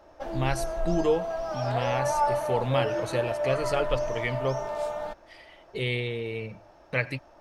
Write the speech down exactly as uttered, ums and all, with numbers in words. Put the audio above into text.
más puro y más eh, formal. O sea, las clases altas, por ejemplo, eh,